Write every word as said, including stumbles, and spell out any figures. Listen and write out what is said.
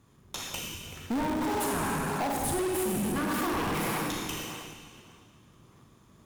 One quarter of twenty na five.